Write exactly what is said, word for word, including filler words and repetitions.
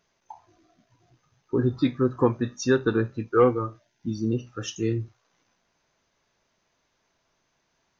Politik wird komplizierter durch die Bürger, die sie nicht verstehen.